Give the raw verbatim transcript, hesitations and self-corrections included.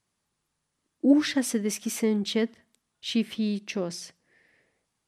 Ușa se deschise încet și fiicios.